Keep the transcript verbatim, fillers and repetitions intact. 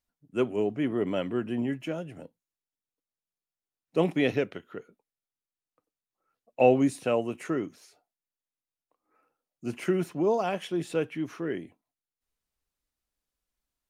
that will be remembered in your judgment. Don't be a hypocrite. Always tell the truth. The truth will actually set you free.